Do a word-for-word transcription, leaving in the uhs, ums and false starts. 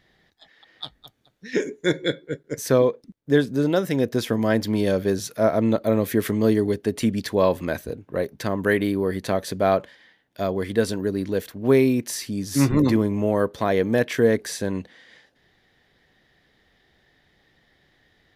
So there's there's another thing that this reminds me of is uh, I'm not, I don't know if you're familiar with the T B twelve method, right? Tom Brady, where he talks about uh, where he doesn't really lift weights, he's mm-hmm. doing more plyometrics and